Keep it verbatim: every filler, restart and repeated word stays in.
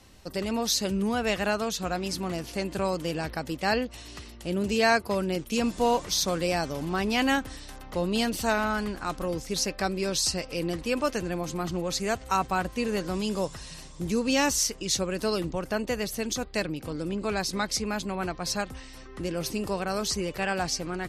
Tenemos nueve grados ahora mismo en el centro de la capital, en un día con el tiempo soleado. Mañana comienzan a producirse cambios en el tiempo, tendremos más nubosidad. A partir del domingo, lluvias y, sobre todo, importante descenso térmico. El domingo las máximas no van a pasar de los cinco grados y de cara a la semana